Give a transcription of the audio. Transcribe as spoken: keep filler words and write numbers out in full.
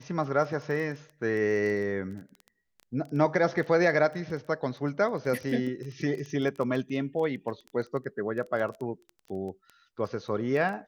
Muchísimas gracias, eh, este, no, no creas que fue día gratis esta consulta, o sea, sí, sí, sí le tomé el tiempo y por supuesto que te voy a pagar tu, tu, tu asesoría